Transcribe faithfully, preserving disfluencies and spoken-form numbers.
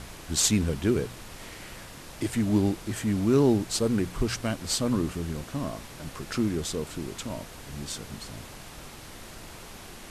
who's seen her do it, if you will, if you will suddenly push back the sunroof of your car and protrude yourself through the top in this circumstance,